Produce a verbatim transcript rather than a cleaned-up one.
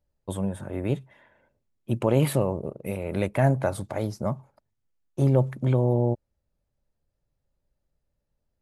Estados Unidos a vivir y por eso eh, le canta a su país, ¿no? Y lo, lo